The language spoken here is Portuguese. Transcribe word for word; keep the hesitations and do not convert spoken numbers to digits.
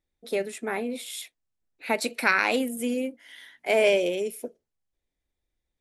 Brinquedos mais radicais e, eh, e fo